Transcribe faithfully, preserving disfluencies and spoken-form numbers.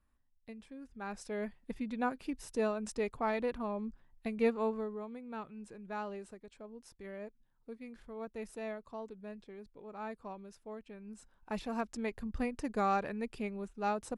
In truth, master, if you do not keep still and stay quiet at home, and give over roaming mountains and valleys like a troubled spirit, looking for what they say are called adventures, but what I call misfortunes, I shall have to make complaint to God and the king with loud supplications